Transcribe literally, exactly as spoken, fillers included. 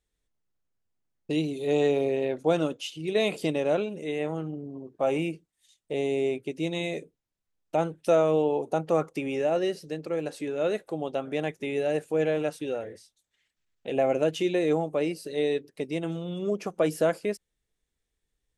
Sí, eh, bueno, Chile en general es un país eh, que tiene tanto, tanto actividades dentro de las ciudades como también actividades fuera de las ciudades. Eh, La verdad, Chile es un país eh, que tiene muchos paisajes